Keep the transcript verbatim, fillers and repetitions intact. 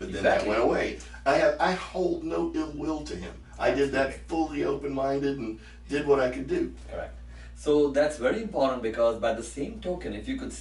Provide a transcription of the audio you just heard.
But then that went away. I have, I hold no ill will to him. I did that fully open-minded and did what I could do. Correct. So that's very important, because by the same token, if you could